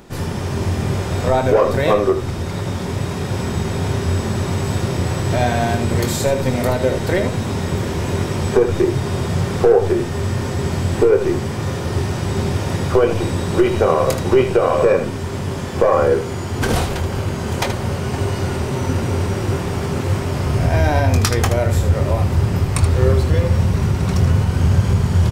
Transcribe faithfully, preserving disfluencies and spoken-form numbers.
Radar one hundred. Trim. And resetting radar trim. fifty, forty, thirty, twenty, retard, retard, ten, five. And reverser on. Reverse green.